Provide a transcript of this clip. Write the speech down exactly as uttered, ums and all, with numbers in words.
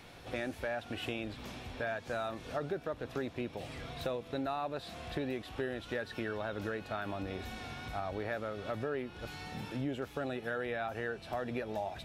and fast machines that um, are good for up to three people. So the novice to the experienced jet skier will have a great time on these. Uh, we have a, a very user-friendly area out here. It's hard to get lost.